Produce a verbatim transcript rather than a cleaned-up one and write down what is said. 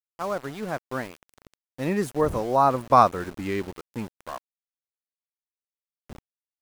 However, you have a brain, and it is worth a lot of bother to be able to think properly.